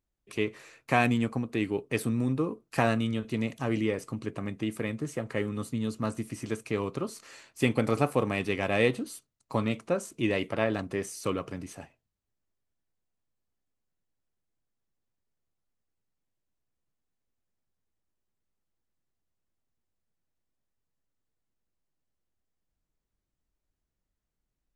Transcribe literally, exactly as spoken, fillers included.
que cada niño, como te digo, es un mundo, cada niño tiene habilidades completamente diferentes y aunque hay unos niños más difíciles que otros, si encuentras la forma de llegar a ellos, conectas y de ahí para adelante es solo aprendizaje.